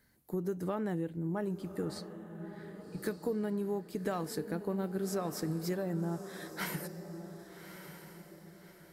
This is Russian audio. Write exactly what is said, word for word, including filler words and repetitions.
Года два, наверное, маленький пес. И как он на него кидался, как он огрызался, невзирая на